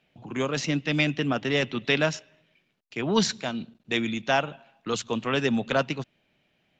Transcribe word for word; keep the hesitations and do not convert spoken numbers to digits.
ocurrió recientemente en materia de tutelas que buscan debilitar los controles democráticos.